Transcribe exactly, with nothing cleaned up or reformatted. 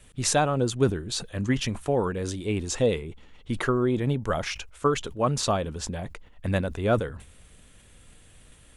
He sat on his withers, and reaching forward as he ate his hay, he curried and he brushed, first at one side of his neck, and then at the other.